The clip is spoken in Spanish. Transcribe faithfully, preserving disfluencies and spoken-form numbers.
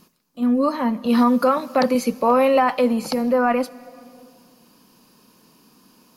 En Wuhan y Hong Kong participó en la edición de varias